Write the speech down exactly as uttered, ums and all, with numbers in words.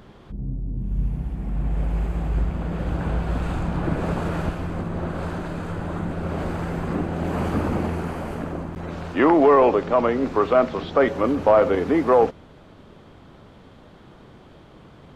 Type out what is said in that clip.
New World of Coming presents a statement by the Negro